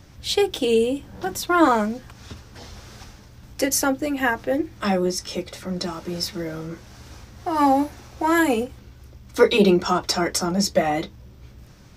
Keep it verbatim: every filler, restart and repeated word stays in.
Shiki, what's wrong? Did something happen? I was kicked from Dobby's room. Oh, why? For eating Pop-Tarts on his bed.